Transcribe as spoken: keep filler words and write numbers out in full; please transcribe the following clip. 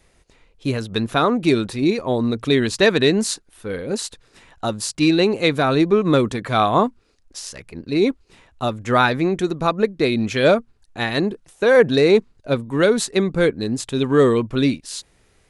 He has been found guilty on the clearest evidence, first, of stealing a valuable motor car, secondly, of driving to the public danger, and thirdly, of gross impertinence to the rural police.